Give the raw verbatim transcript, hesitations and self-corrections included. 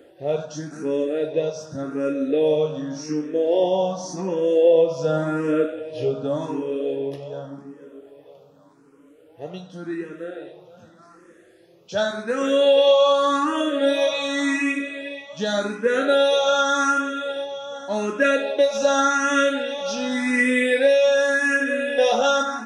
هرچی خواهد از تولای شما سازد جدایم. همینطوری یا نه؟ کردانی گردنم عادت به زنجیر نهم